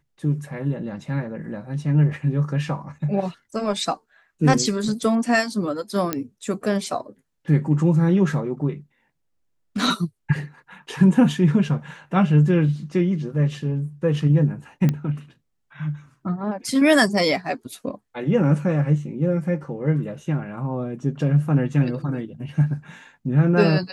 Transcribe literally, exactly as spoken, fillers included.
就才两两千来个人，两三千个人就可少了。哇，这么少，那岂不是中餐什么的这种就更少了？对，雇中餐又少又贵，真的是又少。当时就就一直在吃在吃越南菜，当时啊，其实越南菜也还不错啊，越南菜还行，越南菜口味比较像，然后就这放点酱油，放点盐啥的。你看那